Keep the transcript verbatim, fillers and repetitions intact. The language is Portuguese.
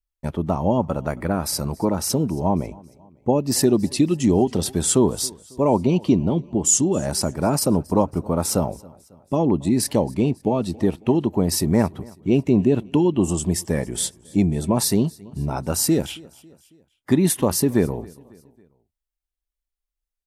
da obra da graça no coração do homem pode ser obtido de outras pessoas, por alguém que não possua essa graça no próprio coração. Paulo diz que alguém pode ter todo o conhecimento e entender todos os mistérios, e mesmo assim, nada ser. Cristo asseverou: